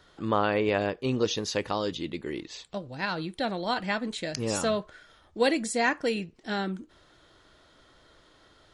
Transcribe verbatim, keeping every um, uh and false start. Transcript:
my uh, English and psychology degrees. Oh, wow. You've done a lot, haven't you? Yeah. So what exactly... Um...